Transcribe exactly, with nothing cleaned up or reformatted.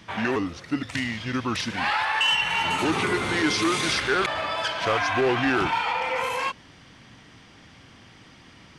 Yol, Philippine University. Unfortunately, a service error. Chance ball here.